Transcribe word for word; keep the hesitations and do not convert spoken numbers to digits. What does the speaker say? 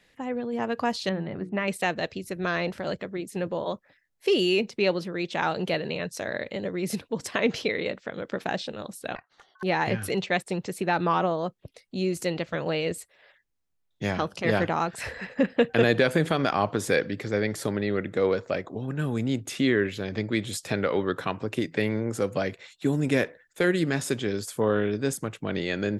I really have a question. And it was nice to have that peace of mind for like a reasonable fee to be able to reach out and get an answer in a reasonable time period from a professional. So yeah, yeah. it's interesting to see that model used in different ways. Yeah. Healthcare yeah. for dogs. And I definitely found the opposite, because I think so many would go with like, well, no, we need tiers. And I think we just tend to overcomplicate things of like, you only get thirty messages for this much money. And then